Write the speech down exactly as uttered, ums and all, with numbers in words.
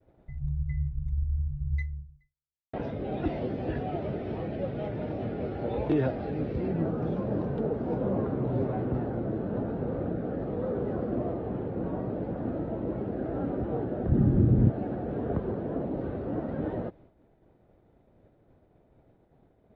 فيها